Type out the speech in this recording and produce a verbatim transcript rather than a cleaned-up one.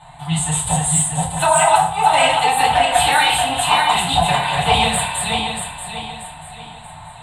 resistance. So what I want to say is that they carry, carry each other. They use, they use.